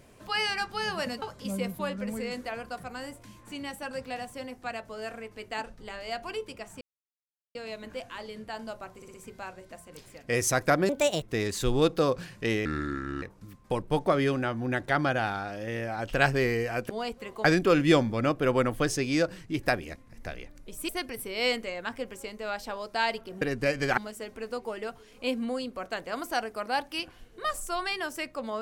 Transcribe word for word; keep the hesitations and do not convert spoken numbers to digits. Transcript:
puedo, no puedo, bueno, y no, se no, fue no, el presidente muy... Alberto Fernández sin hacer declaraciones para poder respetar la veda política, sí, obviamente alentando a participar de estas elecciones. Exactamente, este, su voto, eh, por poco había una, una cámara eh, atrás de, at- Muestre cómo... adentro del biombo, ¿no? Pero bueno, fue seguido y está bien, está bien. Y si es el presidente, además que el presidente vaya a votar y que de, de, de, como es el protocolo, es muy importante. Vamos a recordar que más o menos es como